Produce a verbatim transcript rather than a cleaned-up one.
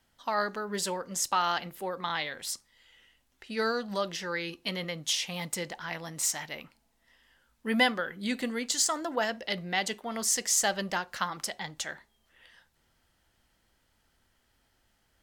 Harbor Resort and Spa in Fort Myers. Pure luxury in an enchanted island setting. Remember, you can reach us on the web at magic ten sixty-seven dot com to enter.